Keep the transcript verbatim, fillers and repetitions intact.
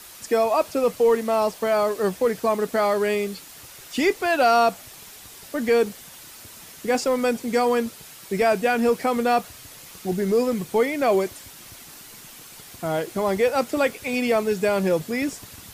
Let's go up to the forty miles per hour or forty kilometer per hour range. Keep it up. We're good. We got some momentum going. We got a downhill coming up. We'll be moving before you know it. All right, come on, get up to like eighty on this downhill, please.